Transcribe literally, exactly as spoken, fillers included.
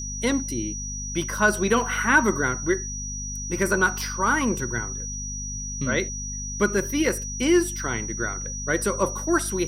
empty because we don't have a ground. We're, because I'm not trying to ground it, hmm. right? But the theist is trying to ground it, right? So of course we